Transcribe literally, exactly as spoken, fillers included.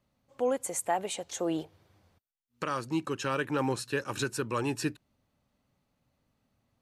Policisté vyšetřují. Prázdný kočárek na mostě a v řece Blanici